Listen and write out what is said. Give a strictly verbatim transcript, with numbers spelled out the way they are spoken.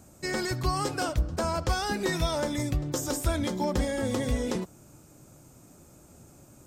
Ilikonda tabani ghali sasa niko bei